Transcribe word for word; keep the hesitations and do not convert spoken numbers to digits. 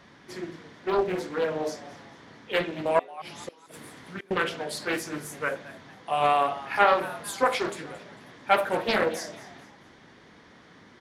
to build these rails in large three-dimensional spaces that uh, have structure to them, have coherence,